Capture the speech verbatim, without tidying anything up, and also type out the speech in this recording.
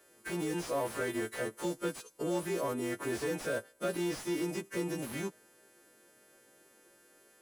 Opinions of Radio Cape Pulpit or the on-air presenter, but is the independent view.